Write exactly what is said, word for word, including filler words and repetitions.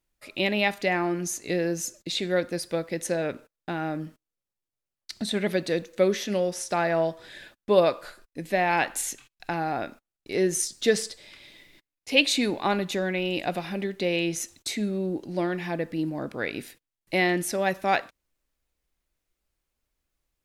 Annie F. Downs is, she wrote this book. It's a um, sort of a devotional style book that uh, is just takes you on a journey of one hundred days to learn how to be more brave. And so I thought